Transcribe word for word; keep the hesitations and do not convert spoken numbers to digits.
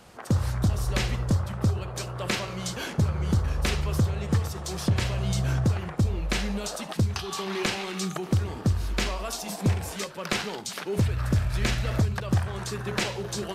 Dans les rangs, un nouveau clan. Pas racisme, même s'il n'y a pas de plan. Au fait, j'ai eu la peine d'apprendre, t'étais pas au courant.